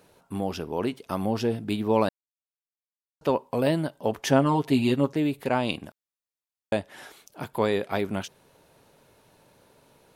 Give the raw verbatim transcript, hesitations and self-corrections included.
môže voliť a môže byť volený. To len občanov tých jednotlivých krajín. Ako je aj v našej